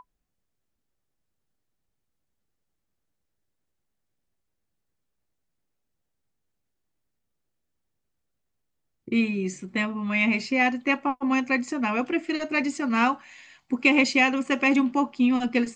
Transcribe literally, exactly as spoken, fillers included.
Isso, tem a pamonha recheada e tem a pamonha tradicional. Eu prefiro a tradicional, porque a recheada você perde um pouquinho aquele